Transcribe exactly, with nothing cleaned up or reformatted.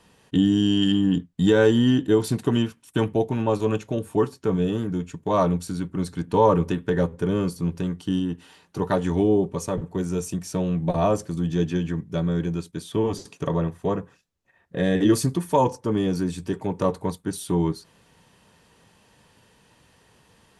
E, e aí eu sinto que eu me fiquei um pouco numa zona de conforto também, do tipo, ah, não preciso ir para um escritório, não tenho que pegar trânsito, não tenho que trocar de roupa, sabe? Coisas assim que são básicas do dia a dia de- da maioria das pessoas que trabalham fora. É, e eu sinto falta também, às vezes, de ter contato com as pessoas.